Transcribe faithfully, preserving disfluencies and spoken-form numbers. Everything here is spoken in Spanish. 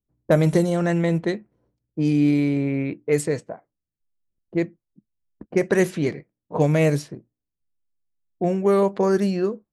También tenía una en mente y es esta. ¿Qué qué prefiere? ¿Comerse un huevo podrido